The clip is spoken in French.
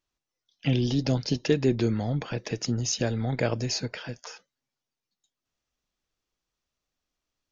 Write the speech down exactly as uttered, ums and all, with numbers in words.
L'identité des deux membres était initialement gardée secrète.